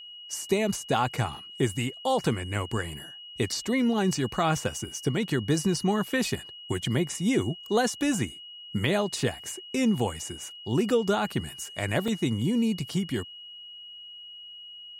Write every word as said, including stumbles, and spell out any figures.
Stamps dot com is the ultimate no-brainer. It streamlines your processes to make your business more efficient, which makes you less busy. Mail checks, invoices, legal documents, and everything you need to keep your